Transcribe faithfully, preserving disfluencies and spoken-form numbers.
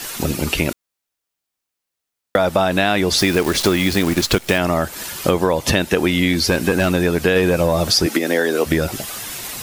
when, when camp. Drive by now, you'll see that we're still using it. We just took down our overall tent that we used down there the other day. That'll obviously be an area that'll be a